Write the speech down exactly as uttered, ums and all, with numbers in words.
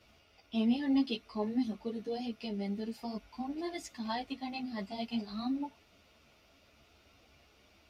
އެމީހުންނަކީ ކޮންމެ ހުކުރު ދުވަހެއްގެ މެންދުރުފަހު ކޮންމެވެސް ކާއިތި ގަނެއް ހަދައިގެން އާންމު